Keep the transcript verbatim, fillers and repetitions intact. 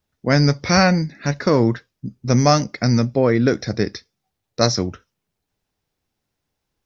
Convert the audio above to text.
When the pan had cooled, the monk and the boy looked at it, dazzled.